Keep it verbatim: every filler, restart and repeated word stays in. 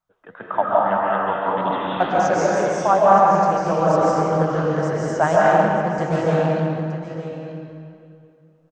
It's a common number. Okay, so this five hundred ten dollars is the same as the